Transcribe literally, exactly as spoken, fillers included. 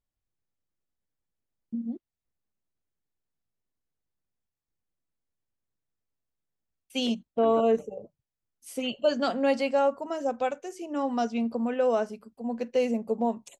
Ujú. Sí, todo eso. Sí, pues no, no he llegado como a esa parte, sino más bien como lo básico, como que te dicen como